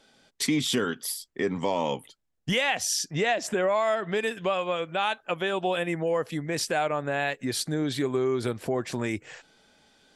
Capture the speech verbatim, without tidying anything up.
T-shirts involved. Yes, yes, there are minutes, well, not available anymore. If you missed out on that, you snooze, you lose. Unfortunately,